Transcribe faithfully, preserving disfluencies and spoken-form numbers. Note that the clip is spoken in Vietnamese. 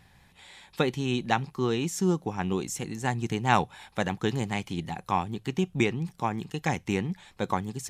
Vậy thì đám cưới xưa của Hà Nội sẽ diễn ra như thế nào? Và đám cưới ngày nay thì đã có những cái tiếp biến, có những cái cải tiến và có những cái sự